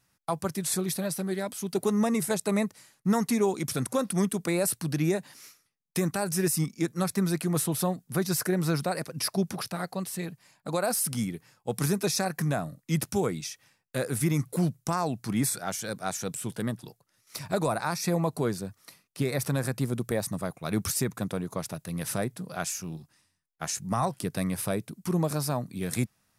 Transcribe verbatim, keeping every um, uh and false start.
ao Partido Socialista nessa maioria absoluta, quando manifestamente não tirou. E, portanto, quanto muito o P S poderia tentar dizer assim, nós temos aqui uma solução, veja se queremos ajudar, é, desculpe o que está a acontecer. Agora, a seguir, o Presidente achar que não e depois uh, virem culpá-lo por isso, acho, acho absolutamente louco. Agora, acho é uma coisa, que é esta narrativa do P S não vai colar. Eu percebo que António Costa a tenha feito, acho, acho mal que a tenha feito, por uma razão, e a Rita